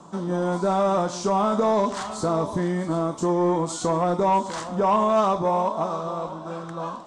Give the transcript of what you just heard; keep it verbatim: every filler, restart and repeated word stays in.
يا الشهداء سفينة الشهداء يا أبا عبد الله